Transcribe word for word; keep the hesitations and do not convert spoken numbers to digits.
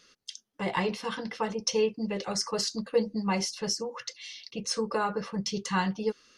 Bei einfachen Qualitäten wird aus Kostengründen meist versucht, die Zugabe von Titandioxid